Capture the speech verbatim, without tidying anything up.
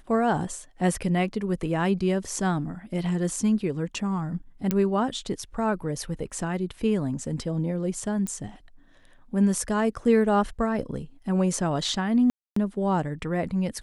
For us, as connected with the idea of summer, it had a singular charm, and we watched its progress with excited feelings until nearly sunset, when the sky cleared off brightly, and we saw a shining line of water directing its